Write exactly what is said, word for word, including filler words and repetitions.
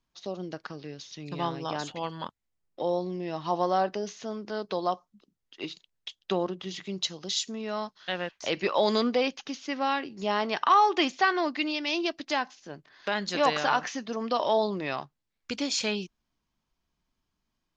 zorunda kalıyorsun ya. Vallahi Yani bir- sorma. olmuyor. Havalarda ısındı. Dolap e, doğru düzgün çalışmıyor. Evet. E bir onun da etkisi var. Yani aldıysan o gün yemeği yapacaksın. Bence de Yoksa ya. aksi durumda olmuyor. Bir de şey